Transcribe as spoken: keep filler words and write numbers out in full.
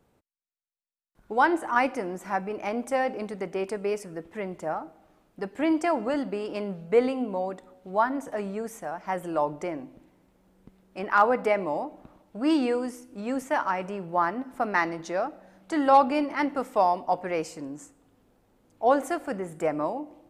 Once items have been entered into the database of the printer, the printer will be in billing mode once a user has logged in. In our demo, we use user I D one for manager to log in and perform operations. Also for this demo,